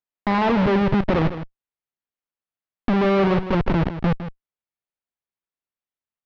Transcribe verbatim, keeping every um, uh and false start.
al veintitrés.